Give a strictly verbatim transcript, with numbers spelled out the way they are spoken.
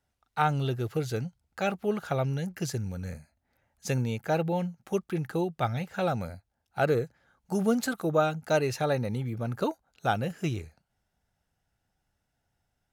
आं लोगोफोरजों कारपुल खालामनो गोजोन मोनो। जोंनि कार्बन फुटप्रिन्टखौ बाङाइ खालामो आरो गुबुन सोरखौबा गारि सालायनायनि बिबानखौ लानो होयो।